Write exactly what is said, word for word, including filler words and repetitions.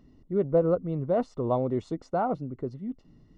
You had better let me invest along with your six thousand, because if you